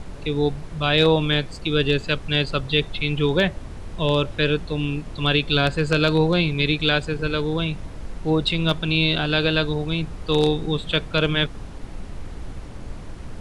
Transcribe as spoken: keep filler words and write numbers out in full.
कि वो bio maths की वजह से अपने सब्जेक्ट चेंज हो गए और फिर तुम तुम्हारी क्लासेस अलग हो गई, मेरी क्लासेस अलग हो गई, कोचिंग अपनी अलग अलग हो गई, तो उस चक्कर में